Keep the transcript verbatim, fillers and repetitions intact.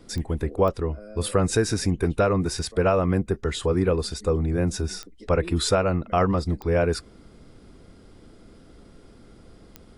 cincuenta y cuatro, los franceses intentaron desesperadamente persuadir a los estadounidenses para que usaran armas nucleares